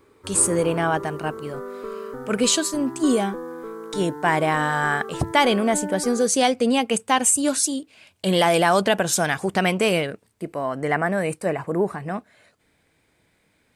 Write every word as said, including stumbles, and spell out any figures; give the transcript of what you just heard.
qué se drenaba tan rápido. Porque yo sentía que para estar en una situación social tenía que estar sí o sí en la de la otra persona, justamente tipo de la mano de esto de las burbujas, ¿no?